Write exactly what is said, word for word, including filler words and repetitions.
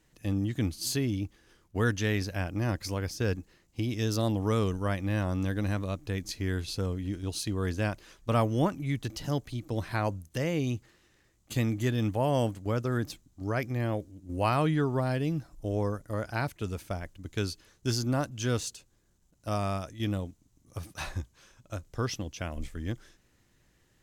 And you can see where Jay's at now, because like I said, he is on the road right now, and they're going to have updates here, so you, you'll see where he's at. But I want you to tell people how they can get involved, whether it's right now while you're riding or, or after the fact, because this is not just, uh, you know, a, a personal challenge for you.